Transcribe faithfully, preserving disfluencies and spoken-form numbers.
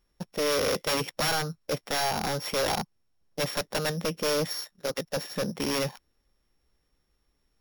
te, te disparan esta ansiedad. Exactamente qué es lo que te hace sentir